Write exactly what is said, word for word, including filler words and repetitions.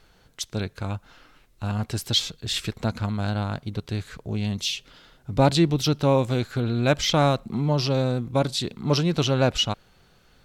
cztery K. To jest też świetna kamera i do tych ujęć bardziej budżetowych, lepsza, może bardziej, może nie to, że lepsza,